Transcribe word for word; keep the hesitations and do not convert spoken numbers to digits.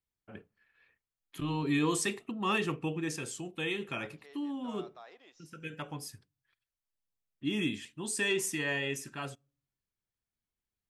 Tu, e eu sei que tu manja um pouco desse assunto aí, cara. O que que Aquele da, tu da tá Iris? sabendo que tá acontecendo? Iris, não sei se é esse caso.